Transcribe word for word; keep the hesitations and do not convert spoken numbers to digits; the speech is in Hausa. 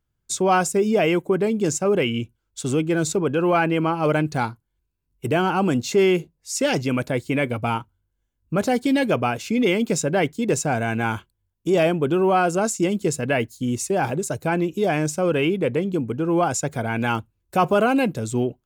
suwa sai iyaye ko dangin saurayi su zo gidan su budurwa neman aurenta. Idan an amince sai a je mataki na gaba. Mataki na gaba shine yanke sadaki da sa rana. Iyayen budurwa za su yanke sadaki sai a haɗu tsakanin iyayen saurayi da dangin budurwa a saka rana. Kafin ranar ta zo,